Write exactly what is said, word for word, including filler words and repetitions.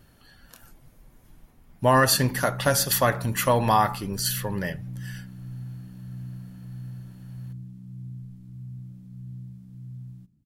Morrison cut classified control markings from them.